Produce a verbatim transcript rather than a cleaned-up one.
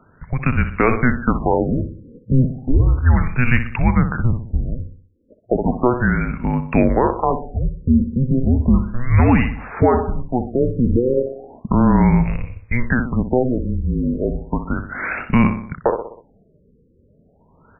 Uite, despre asta este ceva, cu odiul de lectură creativ, adoptat de Toma, a fost ideea noi, foarte importante de interpretarea din Aristotel.